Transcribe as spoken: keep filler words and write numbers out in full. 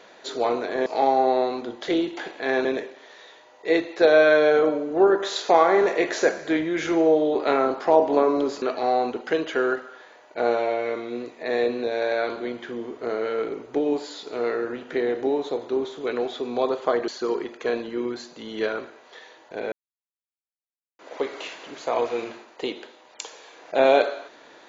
This one on the tape, and it uh, works fine, except the usual uh, problems on the printer. Um, and uh, I'm going to uh, both uh, repair both of those two and also modify it so it can use the uh, uh, Quick two thousand tape. Uh,